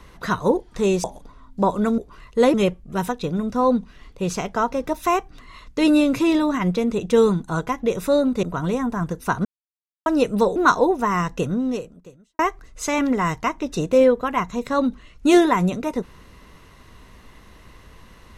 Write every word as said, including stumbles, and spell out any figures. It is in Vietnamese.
khẩu thì Bộ Nông lấy nghiệp và Phát triển Nông thôn thì sẽ có cái cấp phép. Tuy nhiên khi lưu hành trên thị trường ở các địa phương thì quản lý an toàn thực phẩm có nhiệm vụ mẫu và kiểm nghiệm kiểm soát xem là các cái chỉ tiêu có đạt hay không, như là những cái thực